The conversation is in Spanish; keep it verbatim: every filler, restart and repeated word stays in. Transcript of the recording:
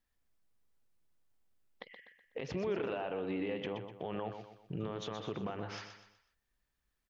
Es muy raro, diría yo, o no, no en zonas urbanas.